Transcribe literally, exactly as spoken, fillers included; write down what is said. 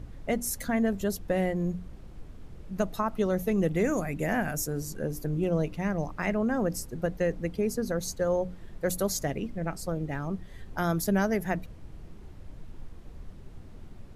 it's kind of just been the popular thing to do, I guess, is, is to mutilate cattle. I don't know. It's but the, the cases are still they're still steady. They're not slowing down. Um, so now they've had